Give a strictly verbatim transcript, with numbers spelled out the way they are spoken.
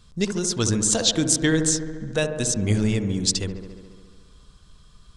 Nicholas was in such good spirits that this merely amused him.